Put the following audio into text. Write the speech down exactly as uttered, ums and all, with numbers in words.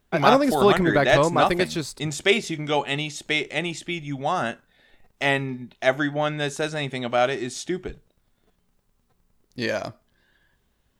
I don't think it's fully coming back home. Nothing. I think it's just in space. You can go any space, any speed you want, and everyone that says anything about it is stupid. Yeah.